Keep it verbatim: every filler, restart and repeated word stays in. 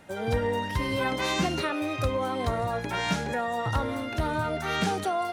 งูเขียวมันทำตัวงอกรออำพรางเจ้าจง